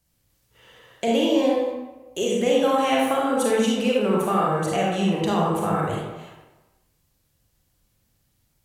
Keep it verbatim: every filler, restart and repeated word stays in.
And then, is they gonna have farms, or is you giving them farms after you even taught them farming?